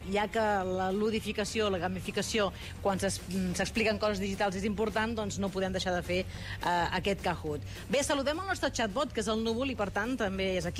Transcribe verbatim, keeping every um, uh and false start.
Ja que la ludificació, la gamificació, quan s'expliquen coses digitals és important, doncs no podem deixar de fer uh, aquest Kahoot. Bé, saludem el nostre chatbot, que és el Núvol, i per tant també és aquí.